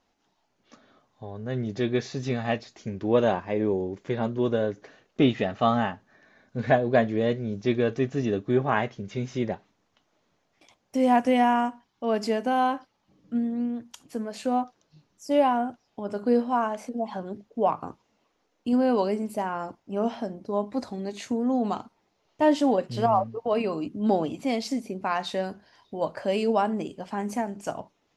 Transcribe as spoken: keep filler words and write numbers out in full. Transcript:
哦，那你这个事情还是挺多的，还有非常多的备选方案。我感我感觉你这个对自己的规划还挺清晰的。对呀，对呀，我觉得，嗯，怎么说？虽然我的规划现在很广，因为我跟你讲，有很多不同的出路嘛。但是我知道，嗯，如果有某一件事情发生，我可以往哪个方向走。